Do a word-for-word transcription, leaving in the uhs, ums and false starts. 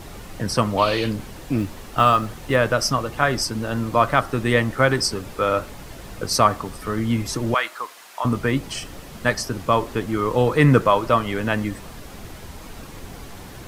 in some way, and mm. um, yeah, that's not the case. And then, like after the end credits have, uh, have cycled through, you sort of wake up on the beach next to the boat that you were, or in the boat, don't you? And then you